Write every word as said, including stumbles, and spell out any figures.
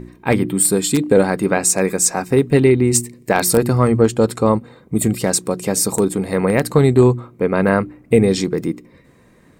اگه دوست داشتید به راحتی و از طریق صفحه پلیلیست در سایت هامیباش دات کام میتونید که از پادکست خودتون حمایت کنید و به منم انرژی بدید.